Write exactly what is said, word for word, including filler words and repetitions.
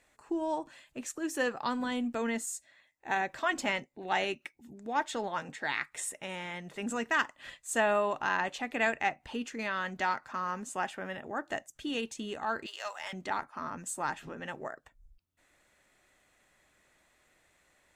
cool exclusive online bonus uh, content like watch-along tracks and things like that. So uh, check it out at patreon.com slash women at warp. That's P-A-T-R-E-O-N dot com slash women at warp.